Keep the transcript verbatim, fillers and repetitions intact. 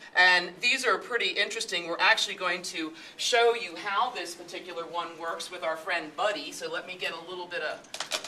And these are pretty interesting. We're actually going to show you how this particular one works with our friend Buddy. So let me get a little bit of